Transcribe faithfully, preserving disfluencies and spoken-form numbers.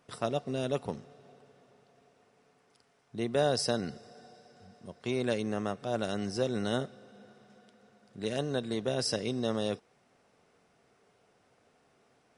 خلقنا لكم لباسا، وقيل إنما قال أنزلنا لأن اللباس إنما يكون